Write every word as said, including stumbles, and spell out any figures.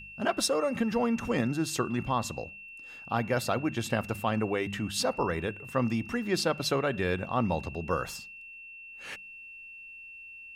An episode on conjoined twins is certainly possible. I guess I would just have to find a way to separate it from the previous episode I did on multiple births.